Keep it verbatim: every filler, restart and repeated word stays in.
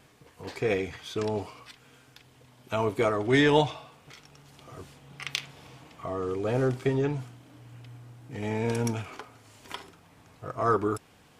Okay, so now we've got our wheel, our, our lantern pinion, and our arbor.